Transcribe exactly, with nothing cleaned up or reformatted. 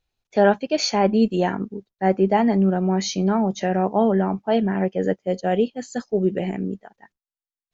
ترافیک شدیدی هم بود و دیدن نور ماشینا و چراغا و لامپ‌های مراکز تجاری حس خوبی بهم میدادن.